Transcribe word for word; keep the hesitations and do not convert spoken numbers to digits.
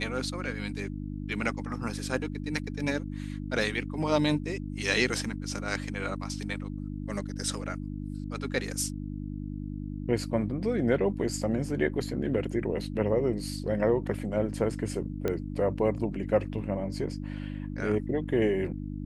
dinero de sobra, obviamente primero comprar lo necesario que tienes que tener para vivir cómodamente y de ahí recién empezar a generar más dinero con, con lo que te sobra, ¿no? ¿O tú querías? Pues con tanto dinero, pues también sería cuestión de invertir, pues, ¿verdad? Es en algo que al final sabes que se te, te va a poder duplicar tus ganancias. Claro. Eh, creo que